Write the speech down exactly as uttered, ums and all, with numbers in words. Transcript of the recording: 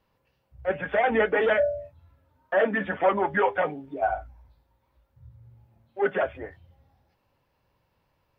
And the same year they and this for no be come here. What you say?